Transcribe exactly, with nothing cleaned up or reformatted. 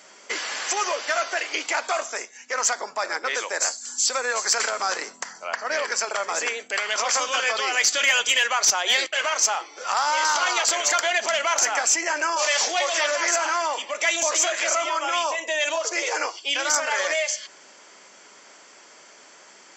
Fútbol, carácter y catorce que nos acompañan, no te enteras. Se ve lo que es el Real Madrid. No digo que es el Real Madrid. Sí, pero el mejor fútbol de toda la historia lo tiene el Barça. Y el Barça. Ah, España somos campeones por el Barça. En Casilla no. Por el juego porque de vida no. Y porque hay un por señor que se llama no. Vicente del Bosque no. y Luis Aragonés.